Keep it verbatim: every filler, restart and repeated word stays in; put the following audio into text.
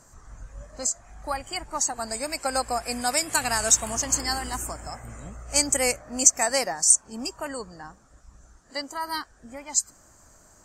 Entonces, cualquier cosa, cuando yo me coloco en noventa grados, como os he enseñado en la foto, uh-huh. entre mis caderas y mi columna, de entrada yo ya estoy